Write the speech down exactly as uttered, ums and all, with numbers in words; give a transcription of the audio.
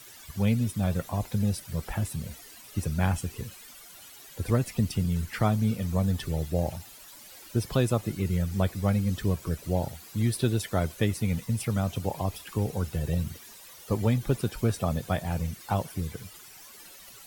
Dwayne is neither optimist nor pessimist. He's a masochist. The threats continue, try me and run into a wall. This plays off the idiom like running into a brick wall, used to describe facing an insurmountable obstacle or dead end. But Wayne puts a twist on it by adding outfielder.